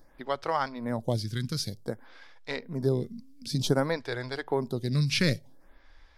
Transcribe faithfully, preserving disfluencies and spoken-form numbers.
ventiquattro anni, ne ho quasi trentasette e mi devo sinceramente rendere conto che non c'è